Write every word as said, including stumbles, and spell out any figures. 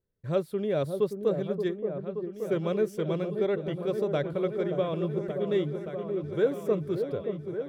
ଏହା ଶୁଣି ଆଶ୍ୱସ୍ତ ହେଲୁ ଯେ ସେମାନେ ସେମାନଙ୍କର ଟିକସ ଦାଖଲ କରିବା ଅନୁଭୂତିକୁ ନେଇ ବେଶ୍ ସନ୍ତୁଷ୍ଟ।